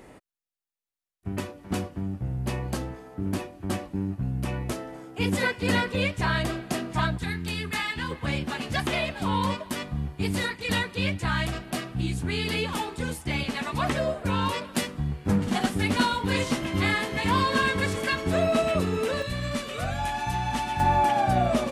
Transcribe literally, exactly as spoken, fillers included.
It's turkey lurkey time. Tom Turkey ran away, but he just came home. It's turkey lurkey time. He's really home to stay, never more to roam. Let us make a wish, and may all our wishes come true.